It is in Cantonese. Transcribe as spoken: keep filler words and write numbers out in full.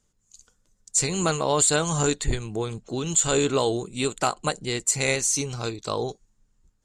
請問我想去屯門管翠路要搭乜嘢車先去到